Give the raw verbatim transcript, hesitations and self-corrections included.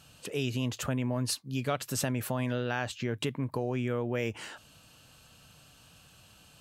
eighteen to twenty months. You got to the semi-final last year, didn't go your way.